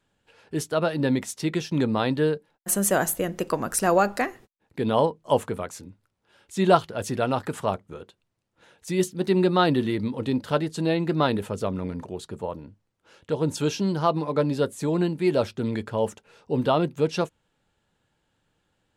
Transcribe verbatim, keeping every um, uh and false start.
ist aber in der mixtekischen Gemeinde San Sebastián Tecomax-Tlahuaca genau aufgewachsen. Sie lacht, als sie danach gefragt wird. Sie ist mit dem Gemeindeleben und den traditionellen Gemeindeversammlungen groß geworden. Doch inzwischen haben Organisationen Wählerstimmen gekauft, um damit Wirtschaft